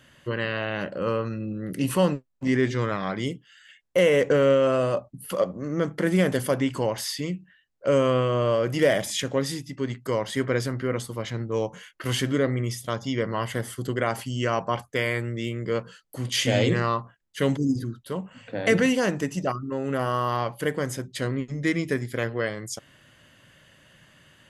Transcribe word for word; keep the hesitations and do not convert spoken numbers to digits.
ehm, i fondi regionali e eh, fa- m- praticamente fa dei corsi eh, diversi, cioè qualsiasi tipo di corsi. Io per esempio ora sto facendo procedure amministrative, ma c'è fotografia, bartending, Ok, cucina, c'è un po' di tutto. E ok. praticamente ti danno una frequenza, cioè un'indennità di frequenza